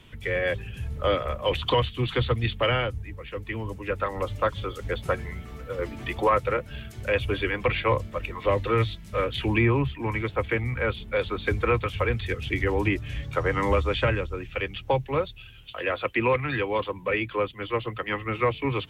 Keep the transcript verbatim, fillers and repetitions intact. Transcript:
perquè eh, els costos que s'han disparat, i per això hem tingut que pujar tant les taxes aquest any eh, vint-i-quatre, és precisament per això, perquè nosaltres, eh, Solius, l'únic que està fent és, és el centre de transferència, o sigui, què vol dir? Que venen les deixalles de diferents pobles, allà s'apilonen, llavors amb vehicles més grossos, amb camions més grossos, es